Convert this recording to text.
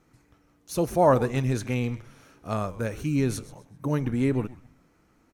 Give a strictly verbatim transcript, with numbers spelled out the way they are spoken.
so far that in his game uh, that he is going to be able to